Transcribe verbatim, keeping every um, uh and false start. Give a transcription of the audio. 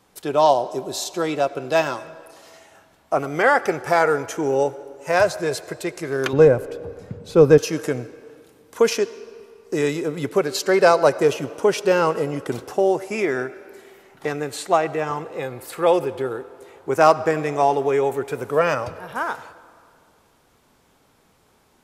at all. It was straight up and down. An American pattern tool has this particular lift so that you can push it, you, you put it straight out like this, you push down and you can pull here and then slide down and throw the dirt without bending all the way over to the ground. Uh-huh.